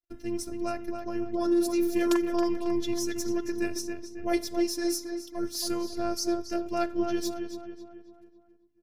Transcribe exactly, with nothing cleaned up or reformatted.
things that black can play with. One is the very calm king g six, and look at this. White spaces are so passive that black will just